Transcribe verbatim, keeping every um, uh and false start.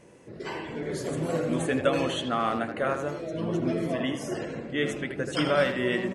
Nos sentamos na, na casa, estamos muito felizes e a expectativa é de, de